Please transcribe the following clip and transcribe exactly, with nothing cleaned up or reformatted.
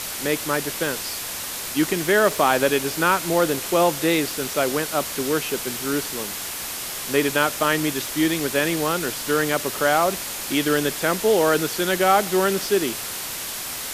make my defense. You can verify that it is not more than twelve days since I went up to worship in Jerusalem. And they did not find me disputing with anyone or stirring up a crowd, either in the temple or in the synagogues or in the city.